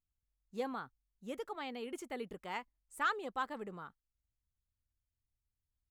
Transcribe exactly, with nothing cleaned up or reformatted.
ஏம்மா, எதுக்கும்மா என்ன இடிச்சு தள்ளிட்டு இருக்க? சாமிய பாக்க விடுமா.